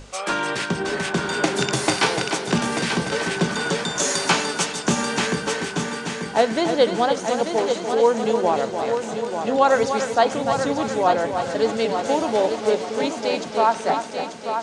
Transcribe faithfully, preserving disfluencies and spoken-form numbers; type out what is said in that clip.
I visited one of Singapore's four Newater plants. Newater is recycled sewage water that is made potable through a three-stage process.